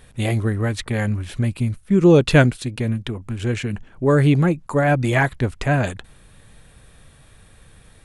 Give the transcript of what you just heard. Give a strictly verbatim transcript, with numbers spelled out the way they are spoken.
The angry redskin was making futile attempts to get into a position where he might grab the active Ted.